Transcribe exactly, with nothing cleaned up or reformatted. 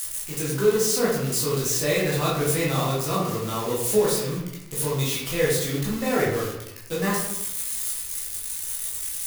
It is good as certain, so to say, that Agrafena Alexandrovna will force him, if only she cares to, to marry her. The master...